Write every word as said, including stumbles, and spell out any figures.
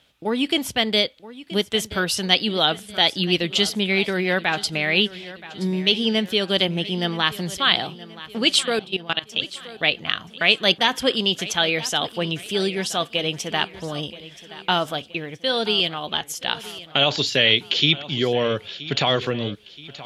Or you can spend it with this person that you love, that you either just married or you're about to marry, making them feel good and making them laugh and smile. Which road do you want to take right now, right? Like, that's what you need to tell yourself when you feel yourself getting to that point of like irritability and all that stuff. I also say keep your photographer in the